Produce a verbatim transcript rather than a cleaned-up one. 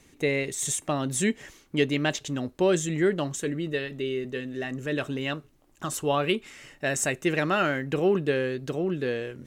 était suspendu. Il y a des matchs qui n'ont pas eu lieu, donc celui de, de, de la Nouvelle-Orléans en soirée. Euh, ça a été vraiment un drôle de, drôle de,